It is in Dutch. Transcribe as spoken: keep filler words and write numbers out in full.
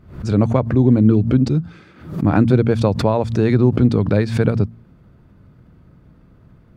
Er zijn nog wat ploegen met nul punten. Maar Antwerpen heeft al twaalf tegendoelpunten. Ook dat is veruit het